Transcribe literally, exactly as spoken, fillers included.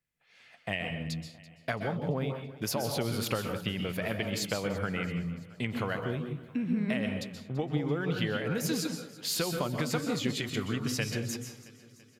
And at one point, this also is the start of a theme of Ebony spelling her name incorrectly. Mm-hmm. And what we learn here, and this is so fun, because some of these jokes you have to read the sentence